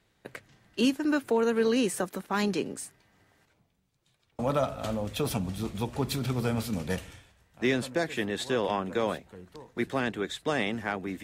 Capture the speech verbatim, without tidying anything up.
even before the release of the findings. The inspection is still ongoing. We plan to explain how we